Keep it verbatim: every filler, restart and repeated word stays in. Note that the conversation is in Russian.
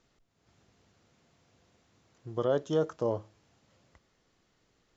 братья кто